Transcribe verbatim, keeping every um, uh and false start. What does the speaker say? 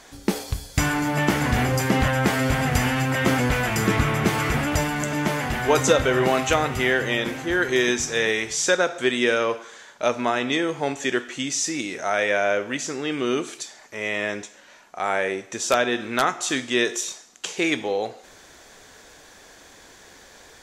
What's up everyone, John here, and here is a setup video of my new home theater P C. I uh, recently moved and I decided not to get cable